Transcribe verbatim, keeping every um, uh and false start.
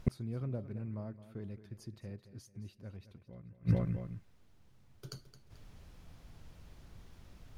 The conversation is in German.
funktionierender Binnenmarkt für Elektrizität ist nicht errichtet worden. worden.